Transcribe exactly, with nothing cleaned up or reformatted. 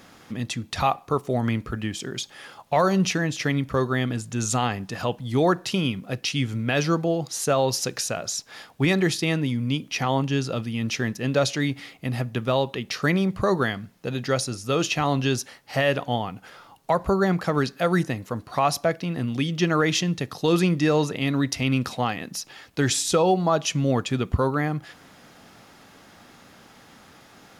into top performing producers. Our insurance training program is designed to help your team achieve measurable sales success. We understand the unique challenges of the insurance industry and have developed a training program that addresses those challenges head on. Our program covers everything from prospecting and lead generation to closing deals and retaining clients. There's so much more to the program.